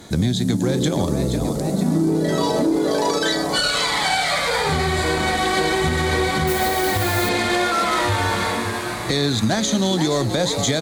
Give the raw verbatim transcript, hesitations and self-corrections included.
The music of Red Dawn. Is National your best jet?